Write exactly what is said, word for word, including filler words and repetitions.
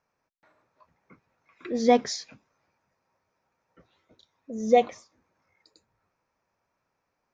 sechs, sechs,